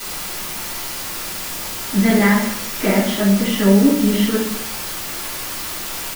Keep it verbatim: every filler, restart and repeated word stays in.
The last sketch of the show, you should